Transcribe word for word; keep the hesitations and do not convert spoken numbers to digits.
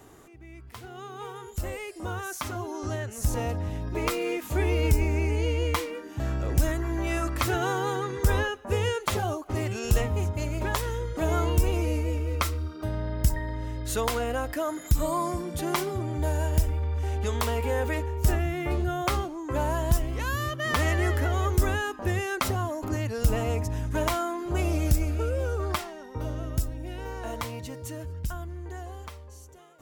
Come take my soul and set me free. When you come, wrap them chocolate legs around me. So when I come home tonight, you'll make everything alright. When you come, wrap them chocolate legs around me. I need you to understand.